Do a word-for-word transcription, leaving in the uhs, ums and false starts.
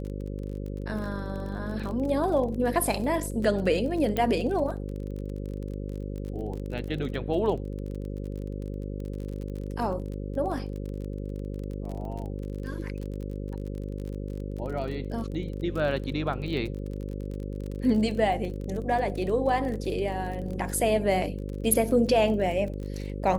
À, hổng nhớ luôn, nhưng mà khách sạn đó gần biển với nhìn ra biển luôn á. Ồ, là trên đường Trần Phú luôn. Ờ, đúng rồi. Ồ. Đó vậy. Ủa rồi ờ. đi đi về là chị đi bằng cái gì? Đi về thì lúc đó là chị đuối quá nên chị đặt xe về, đi xe Phương Trang về em. Còn